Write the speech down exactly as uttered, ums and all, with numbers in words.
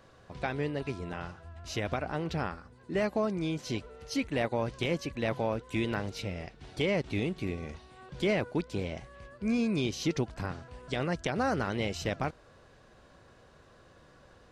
가면 능기나 셰발 앙자 레고 니직 직레고 제직레고 주낭체 제든든 제구제 니니 시죽타 양나 갸나나네 셰발